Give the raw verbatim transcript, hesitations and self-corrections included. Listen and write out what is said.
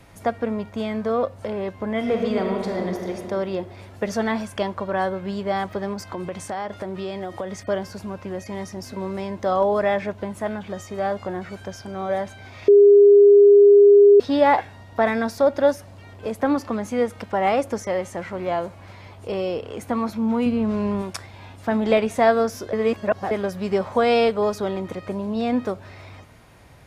Está permitiendo eh, ponerle vida a mucho de nuestra historia, personajes que han cobrado vida, podemos conversar también o cuáles fueron sus motivaciones en su momento, ahora repensarnos la ciudad con las rutas sonoras. Para nosotros estamos convencidos que para esto se ha desarrollado, eh, estamos muy mm, familiarizados de los videojuegos o el entretenimiento.